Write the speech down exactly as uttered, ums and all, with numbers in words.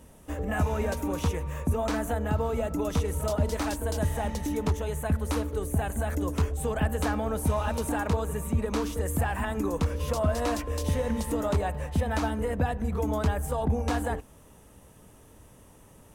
نباید باشه زار نزن نباید باشه ساعد خسته از سرپیچی مچای سخت و سفت و سرسخت و سرعت زمان و ساعت و سرباز زیر مشت سرهنگ و شاعر شعر می سراید شنونده بد می گماند صابون نزن